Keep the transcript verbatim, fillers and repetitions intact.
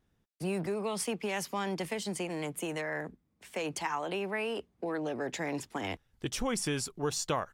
You Google C P S one deficiency and it's either fatality rate or liver transplant. The choices were stark.